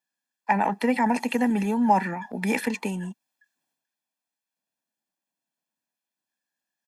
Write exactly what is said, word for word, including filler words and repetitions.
أنا قُلت لِك عملت كده مليون مرّة وبيقفل تاني.